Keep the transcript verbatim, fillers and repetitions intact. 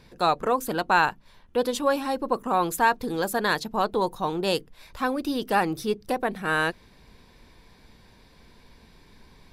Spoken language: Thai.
กอบโรคศิลปะโดยจะช่วยให้ผู้ปกครองทราบถึงลักษณะเฉพาะตัวของเด็กทั้งวิธีการคิดแก้ปัญหา